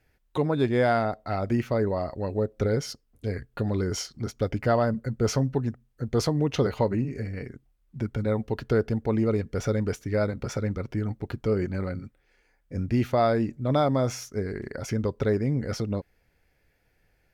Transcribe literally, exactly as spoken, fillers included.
¿Cómo llegué a, a DeFi o a, o a web tres? Eh, como les, les platicaba, em, empezó un poquito, empezó mucho de hobby, eh, de tener un poquito de tiempo libre y empezar a investigar, empezar a invertir un poquito de dinero en, en DeFi, no nada más eh, haciendo trading, eso no.